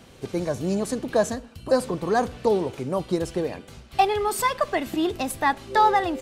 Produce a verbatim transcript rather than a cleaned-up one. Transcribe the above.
que tengas niños en tu casa, puedas controlar todo lo que no quieres que vean. En el Mosaico Perfil está toda la información